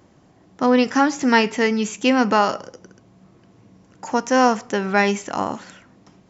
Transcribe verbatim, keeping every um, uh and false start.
but when it comes to my turn you skim about quarter of the rice off